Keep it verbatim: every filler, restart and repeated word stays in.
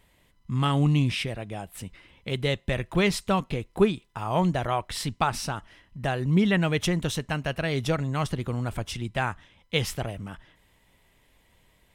ma unisce, ragazzi, ed è per questo che qui a Onda Rock si passa dal millenovecentosettantatré ai giorni nostri con una facilità estrema.